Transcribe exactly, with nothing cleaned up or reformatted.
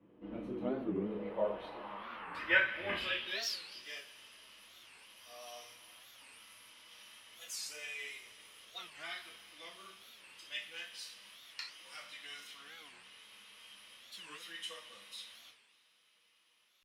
That's the time for the harvest. To get boards like this, to get, um, let's say, one pack of lumber to make necks, we'll have to go through two or three truckloads.